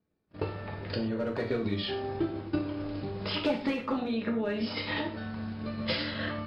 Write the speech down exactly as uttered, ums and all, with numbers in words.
Então, e agora o que é que ele diz? Diz que quer sair comigo hoje.